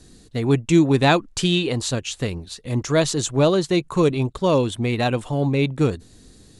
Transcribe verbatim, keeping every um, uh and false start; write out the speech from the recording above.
They would do without tea and such things, and dress as well as they could in clothes made out of homemade goods.